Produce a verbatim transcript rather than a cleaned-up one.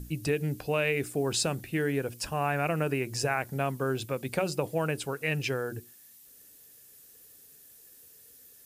he didn't play for some period of time. I don't know the exact numbers, but because the Hornets were injured,